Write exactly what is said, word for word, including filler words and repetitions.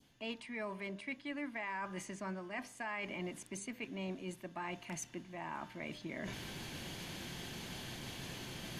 Atrioventricular valve. This is on the left side, and its specific name is the bicuspid valve right here.